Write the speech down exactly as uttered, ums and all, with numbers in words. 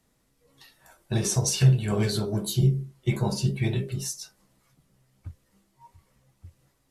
L'essentiel du réseau routier est constitué de pistes.